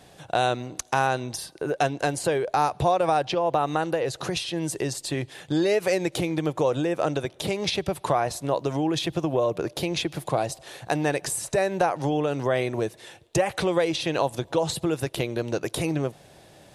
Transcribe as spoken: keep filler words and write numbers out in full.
Um, and, and, and so uh, part of our job, our mandate as Christians is to live in the kingdom of God, live under the kingship of Christ, not the rulership of the world, but the kingship of Christ, and then extend that rule and reign with declaration of the gospel of the kingdom, that the kingdom of